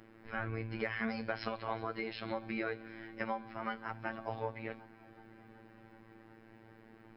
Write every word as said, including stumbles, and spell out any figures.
فرمایید دیگه همه بساط آماده شما بیاید. امام فرمان اول آقا بیاد.